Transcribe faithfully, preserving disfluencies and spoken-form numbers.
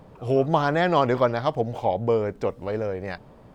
โหมาแน่นอนเดี๋ยวก่อนนะครับผมขอเบอร์จดไว้เลยเนี่ย